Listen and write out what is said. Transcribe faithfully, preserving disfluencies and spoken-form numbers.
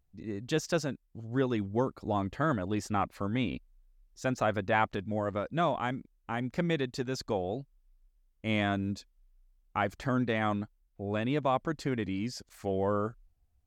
it just doesn't really work long term, at least not for me. Since I've adapted more of a, no, I'm I'm committed to this goal, and I've turned down plenty of opportunities for